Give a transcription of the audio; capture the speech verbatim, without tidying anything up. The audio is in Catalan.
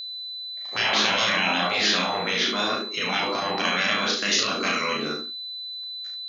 Quan el seleccionen a missa o mesma, igual com el prevere vesteix la carronya.